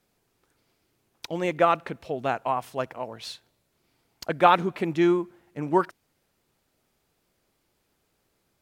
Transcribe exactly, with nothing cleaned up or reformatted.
Only a God could pull that off like ours. A God who can do and work